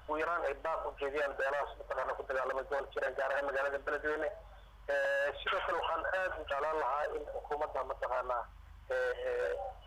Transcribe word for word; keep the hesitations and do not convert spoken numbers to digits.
ويران إباق وجديان بيناس مثلا كنت على مجال كيران جارها مجال البلدين شبكة الوحان آد جلال لها إن حكومتها مثلا